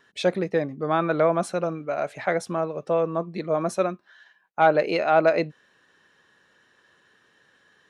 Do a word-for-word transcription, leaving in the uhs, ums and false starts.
بشكل تاني، بمعنى اللي هو مثلا بقى في حاجة اسمها الغطاء النقدي، اللي هو مثلا على ايه على